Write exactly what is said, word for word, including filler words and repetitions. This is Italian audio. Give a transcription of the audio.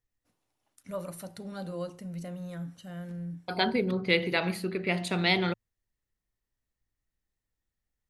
Lo avrò fatto una o due volte in vita mia, cioè, mm, Ma tanto è inutile tirarmi su che piaccia a me, non lo